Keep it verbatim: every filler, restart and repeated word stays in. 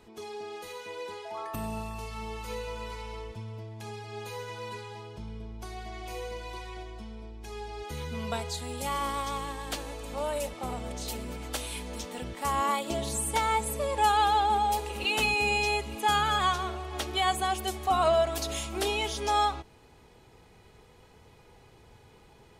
Бачу я твої очі, ти торкаєшся зірок, і там я завжди поруч ніжно.